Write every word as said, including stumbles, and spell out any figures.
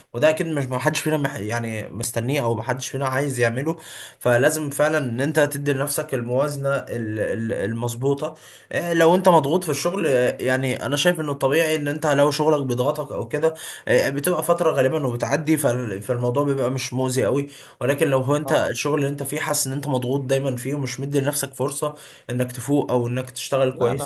وده اكيد مش ما حدش فينا مح- يعني مستنيه، او ما حدش فينا عايز يعمله. فلازم فعلا ان انت تدي لنفسك الموازنه ال- ال- المظبوطه. آه، لو انت مضغوط في الشغل، آه، يعني انا شايف انه طبيعي ان انت لو شغلك بيضغطك او كده، آه، بتبقى فتره غالبا وبتعدي، فال- فالموضوع بيبقى مش مؤذي قوي. ولكن لو هو انت اه. الشغل اللي انت فيه حاسس ان انت مضغوط دايما فيه، ومش مدي لنفسك فرصه انك تفوق او انك تشتغل لا، كويس.